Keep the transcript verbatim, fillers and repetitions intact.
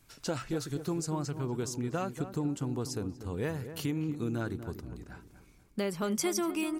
자, 이어서 교통 상황 살펴보겠습니다. 교통정보센터의 김은하 리포터입니다. 네, 전체적인